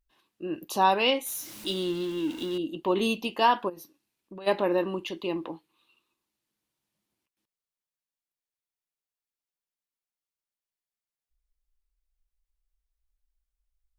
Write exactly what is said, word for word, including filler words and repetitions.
mm, ¿sabes? Y, y- y política, pues voy a perder mucho tiempo.